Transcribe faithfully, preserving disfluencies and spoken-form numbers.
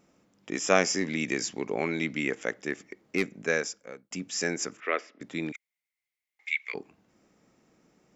Decisive leaders would only be effective if there's a deep sense of trust between people.